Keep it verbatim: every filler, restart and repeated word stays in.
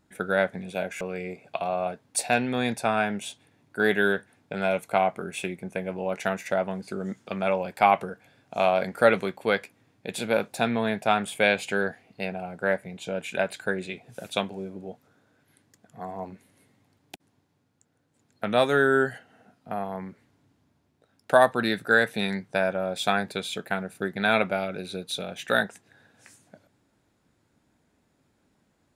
for graphene is actually uh, ten million times greater than that of copper. So you can think of electrons traveling through a metal like copper uh, incredibly quick. It's about ten million times faster in uh, graphene, so that's, that's crazy. That's unbelievable. Um, another um, property of graphene that uh, scientists are kind of freaking out about is its uh, strength.